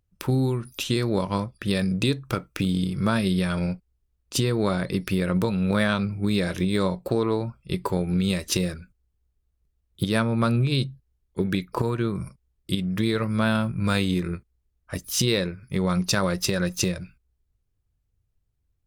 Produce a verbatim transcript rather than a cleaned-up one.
pur tye woko pien dit pa pii ma iyamo tye wa i pyera abongwen wi aryo kulu i kom mia acel. Yamo mangic obikodo i dwiro ma mail acel i wang cawa acel acel.